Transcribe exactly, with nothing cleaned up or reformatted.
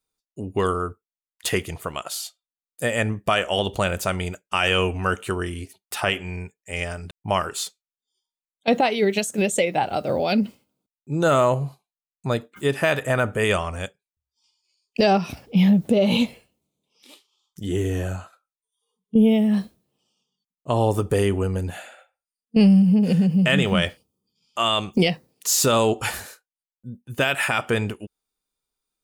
were taken from us. And by all the planets, I mean Io, Mercury, Titan, and Mars. I thought you were just going to say that other one. No, like it had Anna Bay on it. Ugh, Anna Bay. Yeah. Yeah. All the Bay women. Anyway. Um, yeah. So that happened